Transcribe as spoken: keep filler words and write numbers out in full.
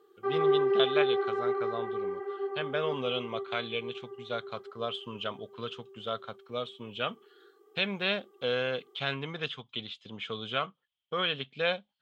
Win-win derler ya, kazan kazan durumu. Hem ben onların makalelerine çok güzel katkılar sunacağım, okula çok güzel katkılar sunacağım. Hem de e, kendimi de çok geliştirmiş olacağım. Böylelikle